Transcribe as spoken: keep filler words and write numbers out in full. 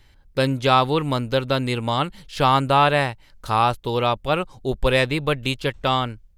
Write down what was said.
तंजावुर मंदर दा निर्माण शानदार ऐ, खास तौरा पर उप्परै दी बड्डी चट्टान।